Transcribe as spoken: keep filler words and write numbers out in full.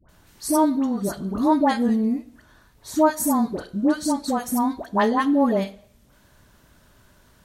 cent douze Grande Avenue, soixante deux cent soixante à Lamollet.